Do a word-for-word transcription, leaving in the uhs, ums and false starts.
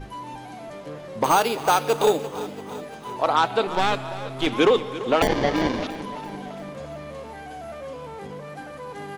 बाहरी ताकतों और आतंकवाद के विरुद्ध लड़ाई लड़नी